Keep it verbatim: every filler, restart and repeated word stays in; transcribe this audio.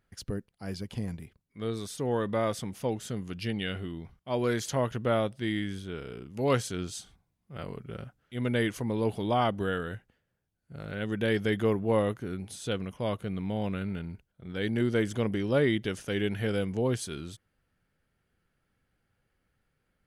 expert Isaac Handy. There's a story about some folks in Virginia who always talked about these uh, voices that would uh, emanate from a local library. Uh, every day they go to work at seven o'clock in the morning, and, and they knew they was going to be late if they didn't hear them voices.